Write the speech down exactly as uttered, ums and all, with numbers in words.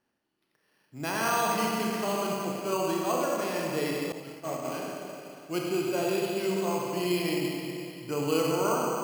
Now he can come and fulfill the other mandate of the covenant, which is that issue of being deliverer,